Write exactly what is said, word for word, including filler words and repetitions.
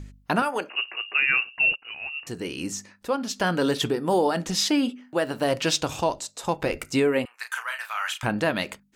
And I want to these to understand a little bit more and to see whether they're just a hot topic during the coronavirus pandemic,